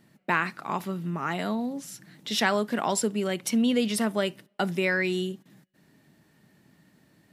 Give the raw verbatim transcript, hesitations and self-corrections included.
back off of Miles to Shiloh could also be, like, to me, they just have, like, a very